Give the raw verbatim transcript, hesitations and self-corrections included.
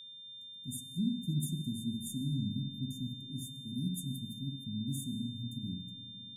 Das Grundprinzip der sozialen Marktwirtschaft ist bereits im Vertrag von Lissabon hinterlegt.